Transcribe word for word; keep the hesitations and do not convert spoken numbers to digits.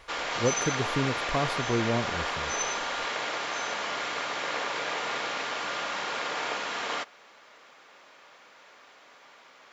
What could the Phoenix possibly want with him?